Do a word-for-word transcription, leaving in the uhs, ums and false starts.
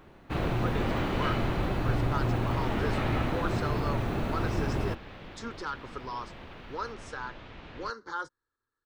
But it's going to work. First Patrick Mahomes this week, four solo, one assisted, two tackle for loss, one sack, one pass